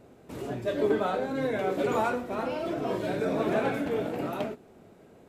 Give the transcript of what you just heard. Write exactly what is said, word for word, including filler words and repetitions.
अच्छा तू भी बाहर चलो बाहर